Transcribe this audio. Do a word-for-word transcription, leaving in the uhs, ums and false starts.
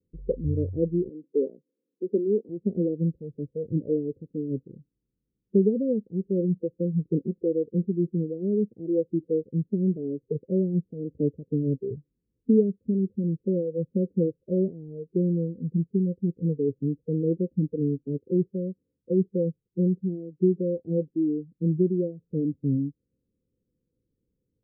chip model L G M four with a new Alpha eleven processor and A I technology. The WebOS operating system has been updated, introducing wireless audio features and soundbars with A I SoundPlay technology. C E S twenty twenty-four will showcase A I, gaming, and consumer tech innovations from major companies like Acer, Asus, Intel, Google, L G, NVIDIA, Samsung,